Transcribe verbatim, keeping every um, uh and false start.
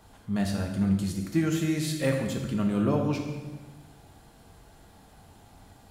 μέσα κοινωνικής δικτύωσης, έχουν τους επικοινωνιολόγους.